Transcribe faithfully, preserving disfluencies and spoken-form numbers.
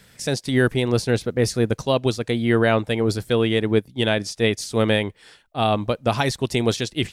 sense to European listeners, but basically the club was like a year-round thing. It was affiliated with United States Swimming, um, but the high school team was just if